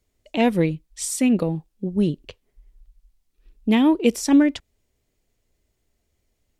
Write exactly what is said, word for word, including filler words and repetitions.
every single week. Now it's summer. T-